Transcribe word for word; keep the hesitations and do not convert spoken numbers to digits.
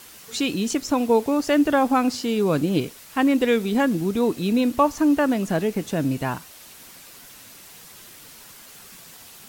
시 이십 선거구 샌드라 황 시의원이 한인들을 위한 무료 이민법 상담 행사를 개최합니다.